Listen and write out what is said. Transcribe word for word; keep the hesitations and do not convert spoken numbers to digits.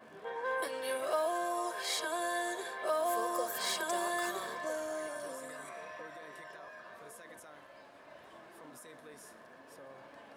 We're getting kicked out for the second time from the same place. So